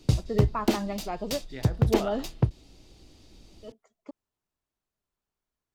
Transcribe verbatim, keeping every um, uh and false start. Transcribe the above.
对对霸占这样子吧。可是也还不错我们。